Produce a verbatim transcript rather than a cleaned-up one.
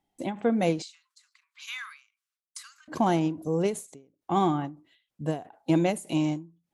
information to compare it to the claim listed on the M S N